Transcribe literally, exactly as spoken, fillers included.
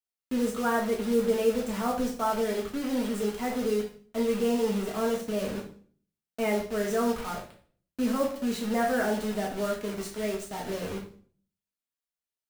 He was glad that he had been able to help his father in proving his integrity and regaining his honest name. And for his own part, he hoped he should never undo that work and disgrace that name.